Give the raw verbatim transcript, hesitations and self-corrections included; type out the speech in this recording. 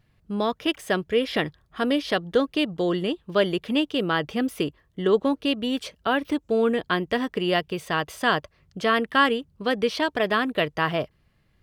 मौखिक संप्रेषण हमें शब्दों के बोलने व लिखने के माध्यम से लोगों के बीच अर्थपूर्ण अंतःक्रिया के साथ साथ जानकारी व दिशा प्रदान करता है।